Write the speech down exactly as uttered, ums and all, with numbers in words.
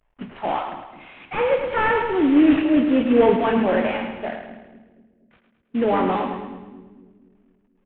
talk. And the stars will usually give you a one-word answer. Normal,